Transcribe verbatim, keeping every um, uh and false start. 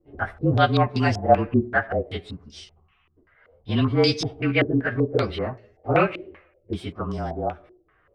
A s tím hlavně jaký máš zdravotní stav a jak se cítíš. Jenomže je čistě udělat ten první krok, že? Proč by si to měla dělat?